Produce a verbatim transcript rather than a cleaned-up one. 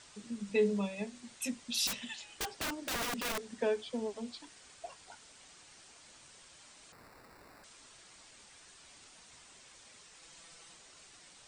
Deli manyak tipmişler. Tam daha geldik akşam olacak.